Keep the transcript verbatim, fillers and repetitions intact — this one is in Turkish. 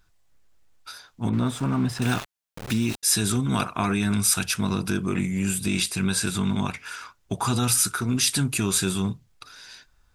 Ondan sonra mesela bir sezon var. Arya'nın saçmaladığı böyle yüz değiştirme sezonu var. O kadar sıkılmıştım ki o sezon.